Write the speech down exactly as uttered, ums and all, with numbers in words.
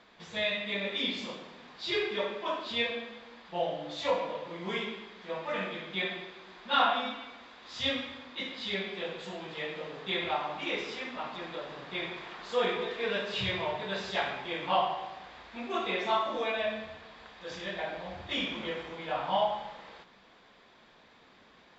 生定的意思，心若不正，妄想就归位，就不能入定。那你心一正，就自然就有定啦。你的心嘛正就有定，所以叫做清哦，叫做上定吼。不过第三部分呢，就是咧讲讲智慧的慧啦吼。